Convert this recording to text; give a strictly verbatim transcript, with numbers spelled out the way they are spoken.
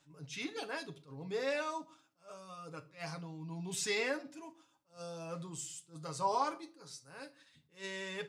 antiga, né, do Ptolomeu, uh, da Terra no, no, no centro, uh, dos, das órbitas, né, e